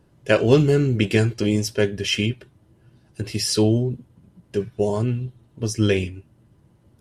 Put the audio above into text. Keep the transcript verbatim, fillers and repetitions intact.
The old man began to inspect the sheep, and he saw the one was lame.